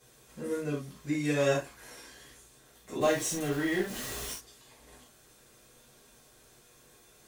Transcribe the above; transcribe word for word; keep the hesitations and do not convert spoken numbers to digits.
And then the the, uh, the lights in the rear.